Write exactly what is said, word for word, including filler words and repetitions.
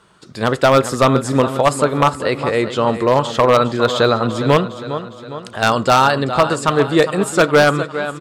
Den habe ich damals zusammen mit Simon Forster gemacht, aka Jean Blanc. Shoutout an dieser Stelle an Simon. Äh, und da in dem Contest haben wir via Instagram